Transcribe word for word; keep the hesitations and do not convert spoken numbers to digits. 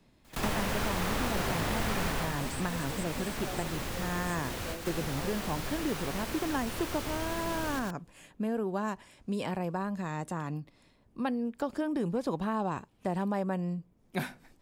อาจารย์ประจำวิทยาการแพทยาการมหาวิทยาลัยธุรกิจบัณฑิตค่ะคุยกันถึงเรื่องของเครื่องดื่มสุขภาพที่ทำลายสุขภาพไม่รู้ว่ามีอะไรบ้างคะอาจารย์มันก็เครื่องดื่มเพื่อสุขภาพอะแต่ทำไมมัน